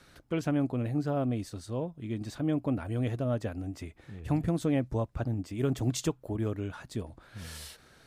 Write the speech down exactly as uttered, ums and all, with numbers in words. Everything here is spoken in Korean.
특별 사면권을 행사함에 있어서 이게 이제 사면권 남용에 해당하지 않는지 예. 형평성에 부합하는지 이런 정치적 고려를 하죠. 음.